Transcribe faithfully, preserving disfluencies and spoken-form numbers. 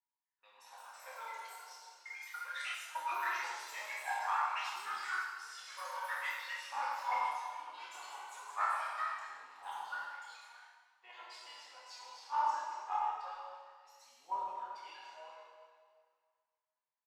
Während der Isolationsphase für Beamte ist sie nur über Telefon